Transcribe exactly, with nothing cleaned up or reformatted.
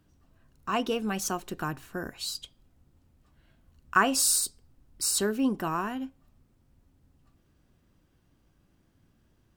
I gave myself to God first. I, serving God